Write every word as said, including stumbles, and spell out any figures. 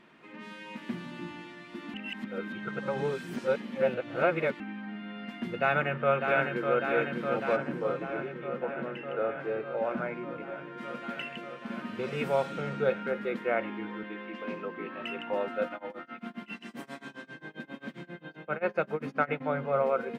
Kita ketemu Ravira. The diamond and pearl, diamond and pearl, diamond and pearl, diamond and pearl, diamond and pearl, diamond and pearl, their almighty Buddha. They leave often to express their gratitude to these people in location they call the Navavatini. Perhaps a good starting point for our